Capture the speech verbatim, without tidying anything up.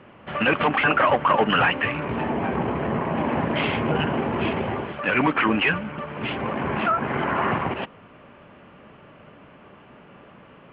Nếu không khăn cả ốc cả ôm lại thế Nếu mới luôn chứ